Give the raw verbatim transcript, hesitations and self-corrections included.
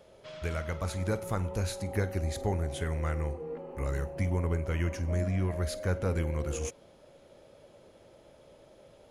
De la capacidad fantástica que dispone el ser humano, Radioactivo noventa y ocho y medio rescata de uno de sus